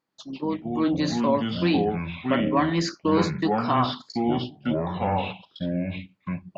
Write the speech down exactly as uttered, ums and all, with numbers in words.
Both bridges are free, but one is closed to cars.